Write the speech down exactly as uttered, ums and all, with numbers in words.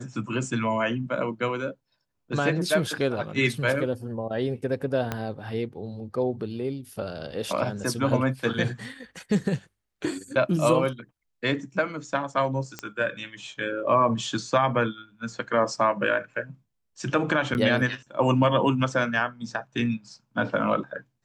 تتغسل مواعين بقى والجو ده. ما بس هي عنديش كانت مشكلة، ما ساعتين، عنديش فاهم. مشكلة في المواعين، كده كده ه- هيبقوا من جو بالليل اه، فقشطة هتسيب هنسيبها لهم له. انت الليل. لا اقول بالظبط. لك، هي تتلم في ساعة ساعة ونص، صدقني، مش اه مش الصعبة اللي الناس فاكراها صعبة يعني، فاهم. بس انت ممكن عشان يعني يعني لسه اول مرة اقول مثلا يا عمي ساعتين مثلا ولا حاجة.